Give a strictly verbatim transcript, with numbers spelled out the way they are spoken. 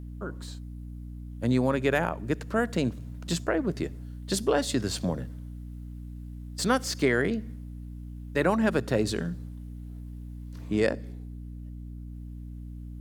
works. And you want to get out. Get the prayer team. Just pray with you. Just bless you this morning. It's not scary. They don't have a taser yet.